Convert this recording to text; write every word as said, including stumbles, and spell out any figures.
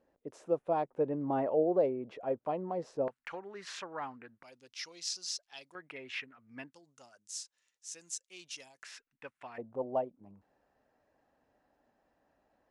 It's the fact that in my old age, I find myself totally surrounded by the choicest aggregation of mental duds since Ajax defied the lightning.